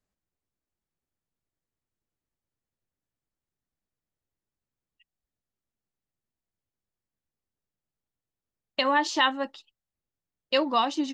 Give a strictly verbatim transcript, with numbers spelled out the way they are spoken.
Eu achava que eu gosto de